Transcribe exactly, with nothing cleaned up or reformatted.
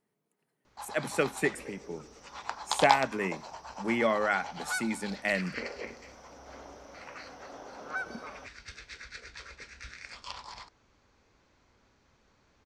It's episode six, people. Sadly, we are at the season end.